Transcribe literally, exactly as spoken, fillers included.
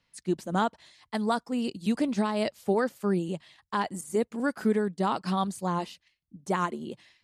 scoops them up. And luckily, you can try it for free at ZipRecruiter.com slash daddy.